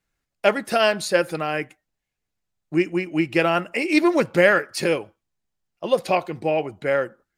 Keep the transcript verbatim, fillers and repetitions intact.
every time Seth and I, we, we, we get on, even with Barrett too. I love talking ball with Barrett.